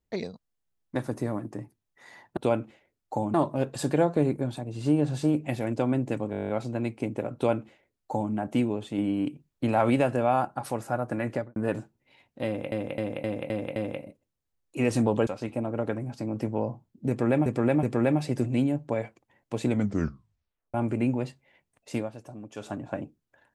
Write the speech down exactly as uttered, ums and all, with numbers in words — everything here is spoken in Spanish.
He ido. efectivamente. Actuar con... No, eh, eso creo que, o sea, que si sigues así, es eventualmente porque vas a tener que interactuar con nativos y, y la vida te va a forzar a tener que aprender eh, eh, eh, eh, eh, y desenvolverte. Así que no creo que tengas ningún tipo de problema, de problemas, de problemas si tus niños, pues, posiblemente sean bilingües, si vas a estar muchos años ahí.